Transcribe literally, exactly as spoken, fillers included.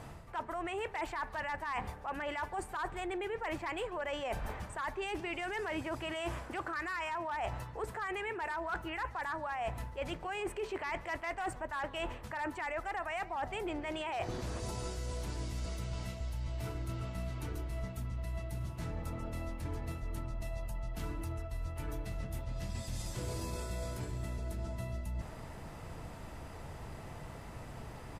कपड़ों में ही पेशाब कर रखा है और महिला को सांस लेने में भी परेशानी हो रही है। साथ ही एक वीडियो में मरीजों के लिए जो खाना आया हुआ है उस खाने में मरा हुआ कीड़ा पड़ा हुआ है। यदि कोई इसकी शिकायत करता है तो अस्पताल के कर्मचारियों का रवैया बहुत ही निंदनीय है।